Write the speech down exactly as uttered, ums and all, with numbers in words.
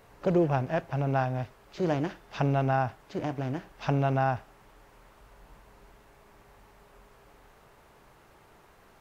ก็ดูผ่านแอปพันนาไงชื่ออะไรนะพันนาชื่อแอปอะไรนะพันนา